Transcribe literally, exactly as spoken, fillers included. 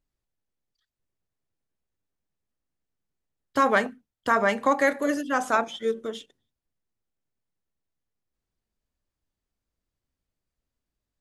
Está bem, está bem. Qualquer coisa já sabes, eu depois.